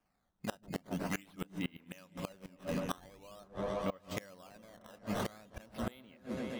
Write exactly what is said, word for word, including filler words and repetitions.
not movies with the male presence in Iowa, North Carolina. I'm from Pennsylvania.